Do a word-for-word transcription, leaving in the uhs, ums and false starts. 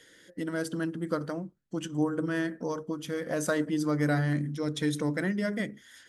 investment भी करता हूँ कुछ गोल्ड में, और कुछ एस आई पीज वगैरह हैं जो अच्छे स्टॉक हैं इंडिया के,